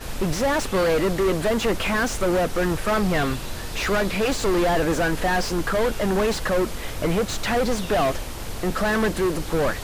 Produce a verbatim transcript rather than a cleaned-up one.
Exasperated, the adventurer cast the weapon from him, shrugged hastily out of his unfastened coat and waistcoat, and hitched tight his belt, and clambered through the port.